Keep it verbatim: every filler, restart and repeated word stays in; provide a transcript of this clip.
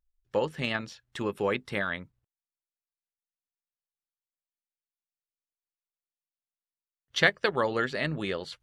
both hands to avoid tearing. Check the rollers and wheels